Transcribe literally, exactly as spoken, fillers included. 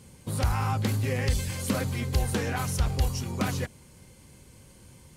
Závidieť, slepý pozerá sa, počúvaš.